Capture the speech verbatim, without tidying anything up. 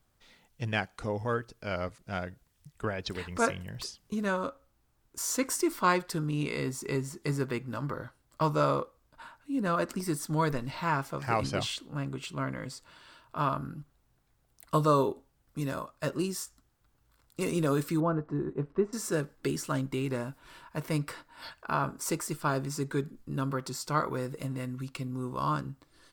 in that cohort of uh, graduating but, seniors. You know, sixty-five to me is is is a big number. Although, you know, at least it's more than half of How the English so? language learners. Um, although, you know, at least, you know, if you wanted to, if this is a baseline data, I think um, sixty-five is a good number to start with, and then we can move on